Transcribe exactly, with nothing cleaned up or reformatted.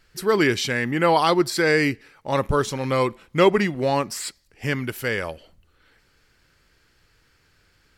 It's really a shame. You know, I would say on a personal note, nobody wants him to fail.